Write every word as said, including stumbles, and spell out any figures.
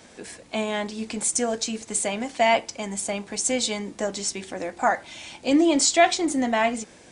and you can still achieve the same effect and the same precision. They'll just be further apart. In the instructions in the magazine,